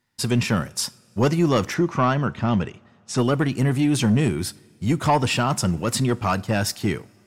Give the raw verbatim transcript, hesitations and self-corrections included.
of insurance. Whether you love true crime or comedy, celebrity interviews or news, you call the shots on what's in your podcast queue.